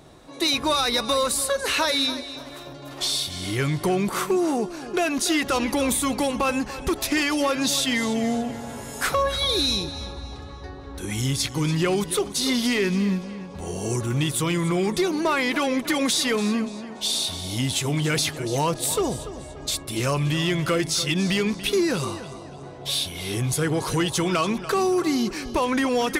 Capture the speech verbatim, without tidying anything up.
对我也无损害。成功苦，咱只担公事公办，不提冤仇。可以。对一群妖族而言，无论你怎样努力卖弄忠诚，始终也是我做。一点你应该真明白。现在我可以将人教你，帮你换得